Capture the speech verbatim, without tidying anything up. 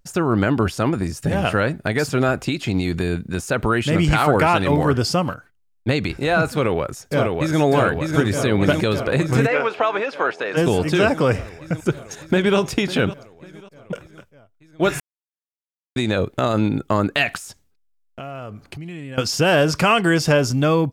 Just to remember some of these things, yeah. right? I guess they're not teaching you the, the separation Maybe of powers anymore. Maybe he forgot over the summer. Maybe. Yeah, that's what it was. That's yeah. what it was. He's going to learn He's pretty yeah. soon when yeah. he goes back. Today was probably his first day at school, too. Exactly. Maybe they'll teach him. What's the note on, on X? Um, community note says Congress has no